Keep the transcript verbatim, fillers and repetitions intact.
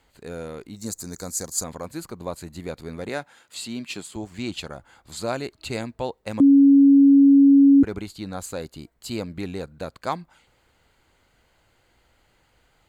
Единственный концерт в Сан-Франциско двадцать девятого января в семь часов вечера в зале Temple эм эл эм. Приобрести на сайте тембилет точка ком